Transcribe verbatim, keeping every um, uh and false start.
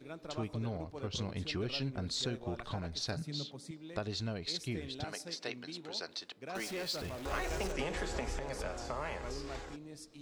to ignore personal intuition and so-called common sense. That is no excuse to make the statements presented previously. I think the interesting thing is that science